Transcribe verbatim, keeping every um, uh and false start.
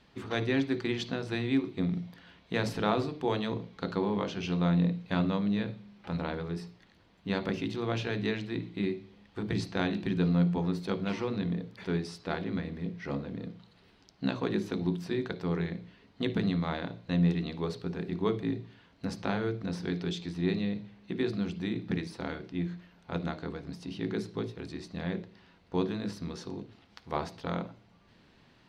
В одежде Кришна заявил им: «Я сразу понял, каково ваше желание, и оно мне понравилось. Я похитил ваши одежды, и вы пристали передо мной полностью обнаженными, то есть стали моими женами». Находятся глупцы, которые, не понимая намерений Господа и гопи, настаивают на своей точке зрения и без нужды порицают их. Однако в этом стихе Господь разъясняет подлинный смысл вастра